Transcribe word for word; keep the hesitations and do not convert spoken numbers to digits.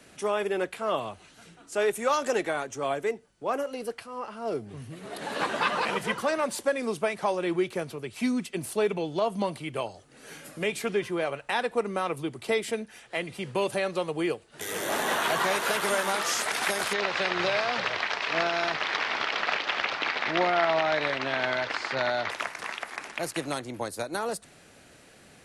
driving in a car. So if you are going to go out driving, why not leave the car at home? Mm-hmm. And if you plan on spending those bank holiday weekends with a huge inflatable love monkey doll, make sure that you have an adequate amount of lubrication and you keep both hands on the wheel. OK, thank you very much. Thank you. Let's end there. Uh, well, I don't know. That's, uh, let's give nineteen points for that. Now let's...